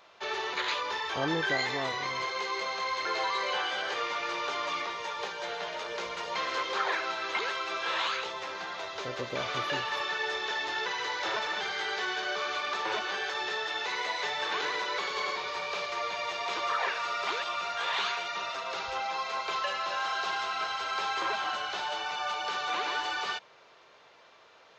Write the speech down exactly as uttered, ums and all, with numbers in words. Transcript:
আমি তো আমার কতটা খুশি